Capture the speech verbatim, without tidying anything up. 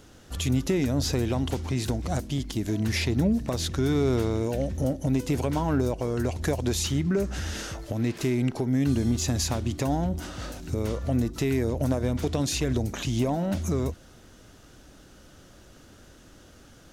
Hein, c'est l'entreprise donc Happy qui est venue chez nous parce que euh, on, on était vraiment leur, leur cœur de cible. On était une commune de mille cinq cents habitants. Euh, on, était, on avait un potentiel donc client. Euh,